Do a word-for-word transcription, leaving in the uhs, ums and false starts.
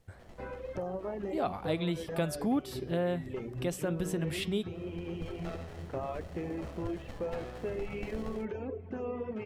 Ja, eigentlich ganz gut. Äh, gestern ein bisschen im Schnee.